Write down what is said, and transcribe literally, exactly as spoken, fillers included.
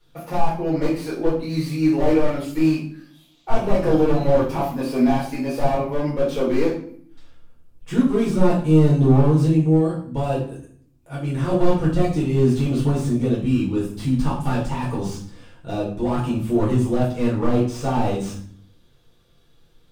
tackle, makes it look easy, light on his feet. I'd like a little more toughness and nastiness out of him, but so be it. Drew Brees not in New Orleans anymore, but, I mean, how well protected is Jameis Winston going to be with two top five tackles uh, blocking for his left and right sides?